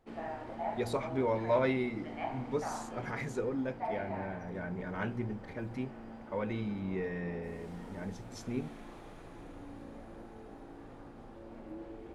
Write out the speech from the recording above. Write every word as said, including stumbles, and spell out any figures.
يا صاحبي والله، بص انا عايز اقول لك يعني يعني انا عندي بنت خالتي حوالي آه، يعني ست سنين.